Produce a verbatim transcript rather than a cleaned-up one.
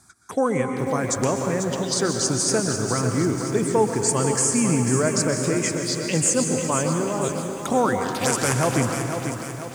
Corient provides wealth management services centered around you. They focus on exceeding your expectations and simplifying your life. Corient has been helping